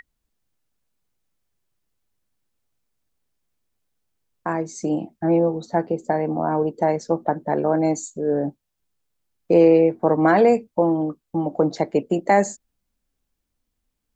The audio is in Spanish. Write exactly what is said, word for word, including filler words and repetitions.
Ay, sí, a mí me gusta que está de moda ahorita esos pantalones eh, eh, formales con, como con chaquetitas